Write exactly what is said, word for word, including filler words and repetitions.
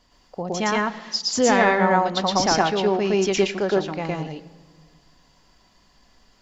国家，自然而然我们从小就会接触各种各样的